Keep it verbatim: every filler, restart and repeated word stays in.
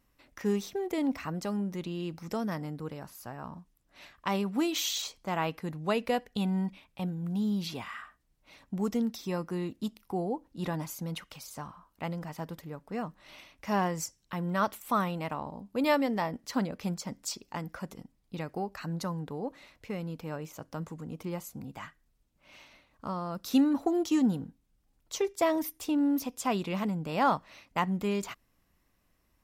그 힘든 감정들이 묻어나는 노래였어요. I wish that I could wake up in amnesia. 모든 기억을 잊고 일어났으면 좋겠어. 라는 가사도 들렸고요. Cause I'm not fine at all. 왜냐하면 난 전혀 괜찮지 않거든. 이라고 감정도 표현이 되어 있었던 부분이 들렸습니다. 어, 김홍규님. 출장 스팀 세차 일을 하는데요. 남들 자...